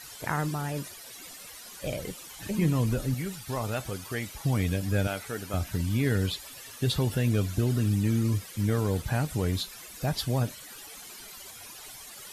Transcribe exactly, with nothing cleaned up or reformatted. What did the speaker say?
our minds is. You know, the, you've brought up a great point that I've heard about for years. This whole thing of building new neural pathways, that's what